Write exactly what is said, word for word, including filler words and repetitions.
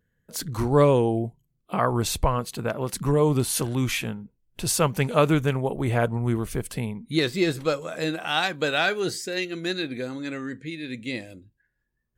let's grow our response to that. Let's grow the solution to something other than what we had when we were fifteen. Yes, yes, but and I but I was saying a minute ago, I'm going to repeat it again.